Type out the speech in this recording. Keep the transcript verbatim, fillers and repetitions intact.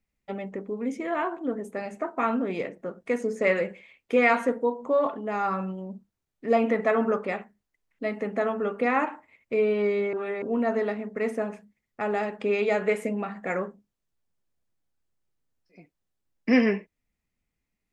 publicidad, los están estafando y esto. ¿Qué sucede? Que hace poco la, la intentaron bloquear. La intentaron bloquear eh, una de las empresas a la que ella desenmascaró. Sí.